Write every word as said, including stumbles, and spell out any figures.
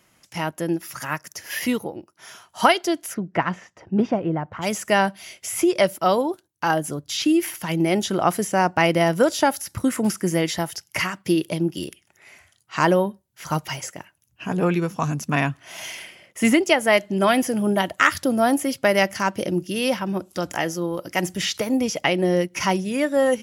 Expertin fragt Führung. Heute zu Gast Michaela Peisker, C F O, also Chief Financial Officer bei der Wirtschaftsprüfungsgesellschaft K P M G. Hallo, Frau Peisker. Hallo, liebe Frau Hansmeier. Sie sind ja seit neunzehnhundertachtundneunzig bei der K P M G, haben dort also ganz beständig eine Karriere